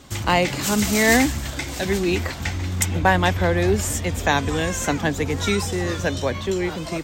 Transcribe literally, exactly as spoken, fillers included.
I come here every week, buy my produce. It's fabulous. Sometimes I get juices. I've bought jewelry from people.